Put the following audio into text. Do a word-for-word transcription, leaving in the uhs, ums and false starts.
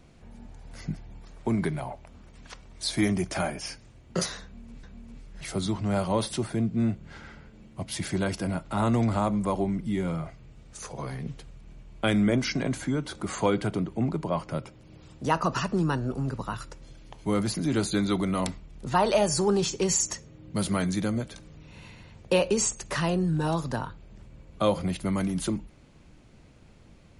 Ungenau. Es fehlen Details. Ich versuche nur herauszufinden, ob Sie vielleicht eine Ahnung haben, warum Ihr Freund einen Menschen entführt, gefoltert und umgebracht hat. Jakob hat niemanden umgebracht. Woher wissen Sie das denn so genau? Weil er so nicht ist. Was meinen Sie damit? Er ist kein Mörder. Auch nicht, wenn man ihn zum...